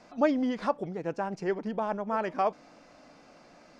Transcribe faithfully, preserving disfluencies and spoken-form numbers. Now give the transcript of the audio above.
ไม่มีครับผมอยากจะจ้างเชฟมาที่บ้านมากๆเลยครับ